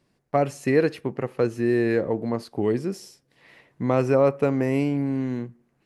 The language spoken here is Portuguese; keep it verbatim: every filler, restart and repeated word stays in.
parceira, tipo, pra fazer algumas coisas, mas ela também